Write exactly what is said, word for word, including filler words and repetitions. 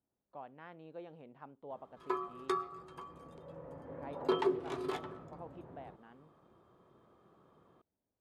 ก่อนหน้านี้ก็ยังเห็นทำตัวปกติดีใครต้องคิดเพราะเขาคิดแบบนั้น